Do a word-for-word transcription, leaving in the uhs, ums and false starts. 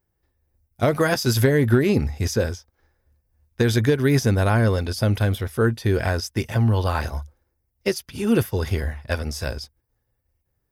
Our grass is very green, he says. There's a good reason that Ireland is sometimes referred to as the Emerald Isle. It's beautiful here, Evan says.